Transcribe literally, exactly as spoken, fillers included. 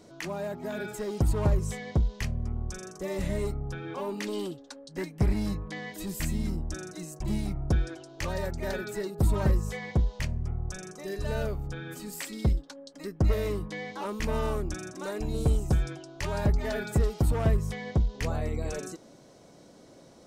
Why I gotta tell you twice? They hate on me, the greed to see is deep. Why I gotta tell you twice? They love to see the day I'm on my knees. Why I gotta tell you twice? Why I gotta tell